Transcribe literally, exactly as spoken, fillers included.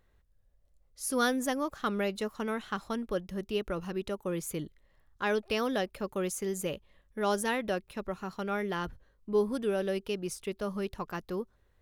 ছুৱানজাঙক সাম্ৰাজ্যখনৰ শাসন পদ্ধতিয়ে প্ৰভাৱিত কৰিছিল আৰু তেওঁ লক্ষ্য কৰিছিল যে ৰজাৰ দক্ষ প্ৰশাসনৰ লাভ বহু দূৰলৈকে বিস্তৃত হৈ থকাটো